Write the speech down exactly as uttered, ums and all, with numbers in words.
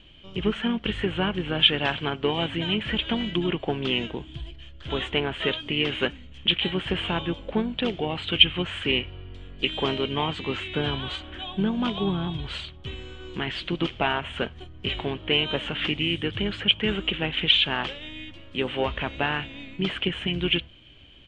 E você não precisava exagerar na dose e nem ser tão duro comigo, pois tenho a certeza de que você sabe o quanto eu gosto de você, e quando nós gostamos, não magoamos. Mas tudo passa, e com o tempo essa ferida eu tenho certeza que vai fechar, e eu vou acabar me esquecendo de